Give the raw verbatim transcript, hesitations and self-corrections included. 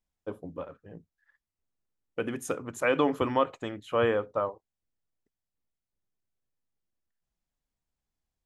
عارفهم بقى، فاهم؟ فدي بتس... بتساعدهم في الماركتينج شويه بتاعه.